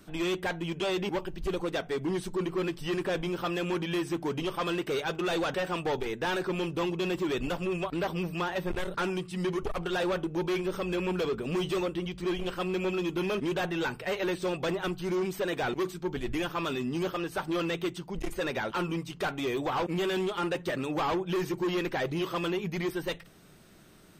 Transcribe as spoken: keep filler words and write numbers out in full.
yooyu kàddu yu doye di waxi picc la ko jàppee bu ñu sukkandikoo nag ci yéenekaay bi nga xam ne moo di Les Échos di ñu xamal ni kay Abdoulaye Wade kay xam boobee daanaka moom dong dana ci wéet ndax mouvement ndax mouvement F N R ànduñ ci mbébétu Abdoulaye Wade boobee nga xam ne moom la bëgg muy jongante njiitu réew yi nga xam ne moom la ñu dënmal ñu daal di lànk ay élection bañ am ci réewum Sénégal Vox Populi di nga xamal ne ñi nga xam ne sax ñoo nekkee ci kujjeg Sénégal ànduñ ci kàddu yooyu waaw ñeneen ñu ànd ak kenn waaw Les Échos yéenekaay di ñu xamal ne Idrissa Seck